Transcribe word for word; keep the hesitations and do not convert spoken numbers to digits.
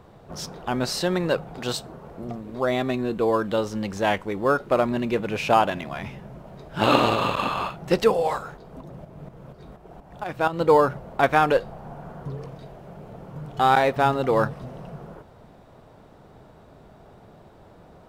I'm assuming that just ramming the door doesn't exactly work, but I'm gonna give it a shot anyway. The door! I found the door. I found it. I found the door.